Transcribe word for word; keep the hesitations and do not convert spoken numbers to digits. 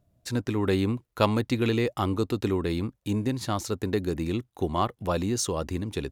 പ്രവചനത്തിലൂടെയും കമ്മിറ്റികളിലെ അംഗത്വത്തിലൂടെയും Indian ശാസ്ത്രത്തിന്റെ ഗതിയിൽ കുമാർ വലിയ സ്വാധീനം ചെലുത്തി.